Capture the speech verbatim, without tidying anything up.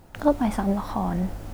ก็ไปซ้อมละคร